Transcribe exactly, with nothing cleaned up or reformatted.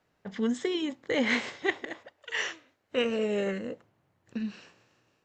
Pusiste. Eh,